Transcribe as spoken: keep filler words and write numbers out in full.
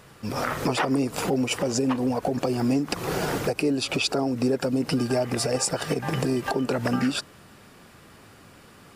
Nós também fomos fazendo um acompanhamento daqueles que estão diretamente ligados a essa rede de contrabandistas.